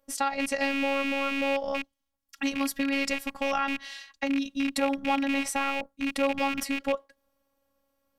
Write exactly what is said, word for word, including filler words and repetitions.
starting to earn more and more and more. And it must be really difficult, and, and you, you don't want to miss out. You don't want to, but